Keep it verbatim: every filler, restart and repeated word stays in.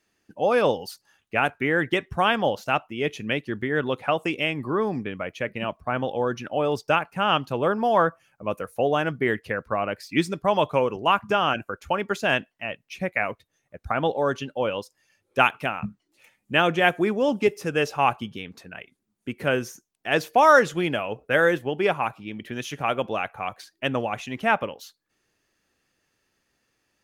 Oils. Got beard? Get Primal. Stop the itch and make your beard look healthy and groomed. And by checking out primal origin oils dot com to learn more about their full line of beard care products, using the promo code Locked On for twenty percent at checkout at primal origin oils dot com. Now, Jack, we will get to this hockey game tonight because as far as we know, there is will be a hockey game between the Chicago Blackhawks and the Washington Capitals.